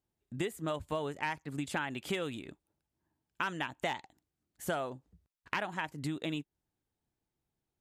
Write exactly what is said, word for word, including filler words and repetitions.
this mofo is actively trying to kill you. I'm not that. So I don't have to do any